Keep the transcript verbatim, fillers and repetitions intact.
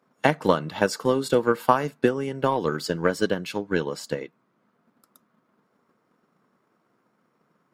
Eklund has closed over five billion dollars in residential real estate.